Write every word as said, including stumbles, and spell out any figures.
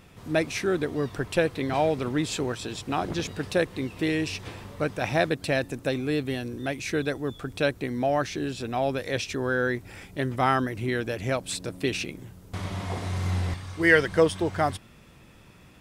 Make sure that we're protecting all the resources, not just protecting fish, but the habitat that they live in. Make sure that we're protecting marshes and all the estuary environment here that helps the fishing. We are the Coastal Conservation